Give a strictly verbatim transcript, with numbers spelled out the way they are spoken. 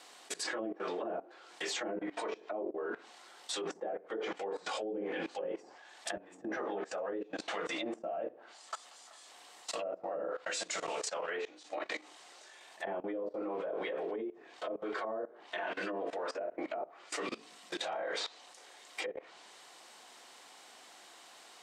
it's curling to the left, it's trying to be pushed outward. So the static friction force is holding it in place. And the centrifugal acceleration is towards the inside. So that's where our, our centrifugal acceleration is pointing. And we also know that we have a weight of the car and a normal force acting up from the tires. Okay.